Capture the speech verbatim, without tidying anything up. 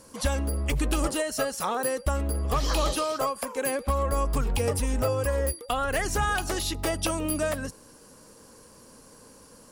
जंग एक दूजे से सारे तंग, हमको छोड़ो फिक्रे फोड़ो, खुल के जी लो रे, अरे साजिश के चुंगल